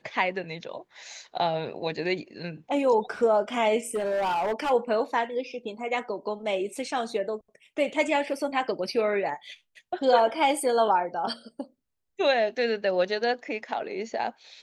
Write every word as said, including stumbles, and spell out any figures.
开的那种，呃，我觉得，嗯，哎呦，可开心了！我看我朋友发那个视频，他家狗狗每一次上学都，对，他经常说送他狗狗去幼儿园，可开心了玩的。对对对对，我觉得可以考虑一下。